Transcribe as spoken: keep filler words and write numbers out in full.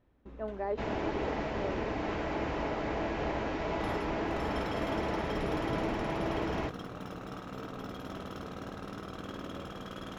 É um gás.